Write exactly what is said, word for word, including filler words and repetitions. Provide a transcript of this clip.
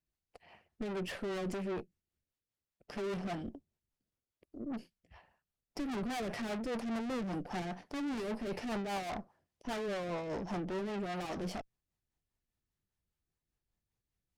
那个车就是可以很嗯就很快的开，就他们路很宽，但是你又可以看到它有很多那种老的小